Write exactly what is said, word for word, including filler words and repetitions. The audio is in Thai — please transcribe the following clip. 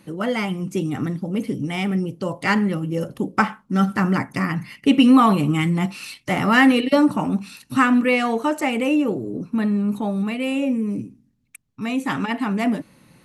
หรือว่าแรงจริงๆอ่ะมันคงไม่ถึงแน่มันมีตัวกั้นเยอะๆถูกปะเนาะตามหลักการพี่ปิ๊งมองอย่างนั้นนะแต่ว่าในเรื่องของความเร็วเข้าใจได้อยู่มันคงไม่ได้ไม่สามารถทำได้เหมือน